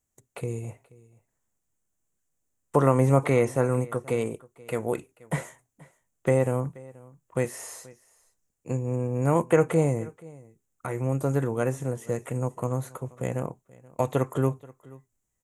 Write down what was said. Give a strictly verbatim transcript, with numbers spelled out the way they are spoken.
que por lo mismo que es al único que, que voy. Pero, pues, mm, no, creo que hay un montón de lugares en la ciudad que no conozco, pero otro club.